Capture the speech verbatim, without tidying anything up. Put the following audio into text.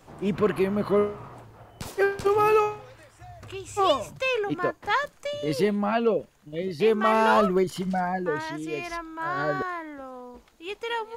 ¿Y por qué mejor? ¡Es malo! ¿Qué hiciste? ¿Lo mataste? Ese es malo. Ese es malo, ese es malo. Ah, sí, sí, era malo. malo. Y este era